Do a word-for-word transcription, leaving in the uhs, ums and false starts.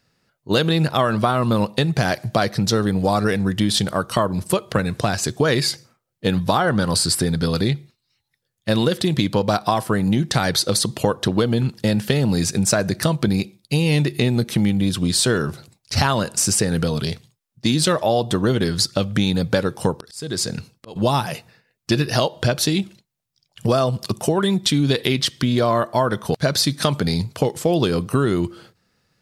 Limiting our environmental impact by conserving water and reducing our carbon footprint in plastic waste, environmental sustainability, and lifting people by offering new types of support to women and families inside the company and in the communities we serve, talent sustainability. These are all derivatives of being a better corporate citizen. But why? Did it help Pepsi? Well, according to the H B R article, Pepsi Company portfolio grew